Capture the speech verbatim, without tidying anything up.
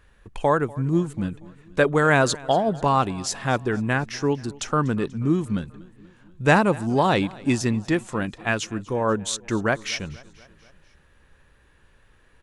part of movement, that whereas all bodies have their natural determinate movement, that of light is indifferent as regards direction.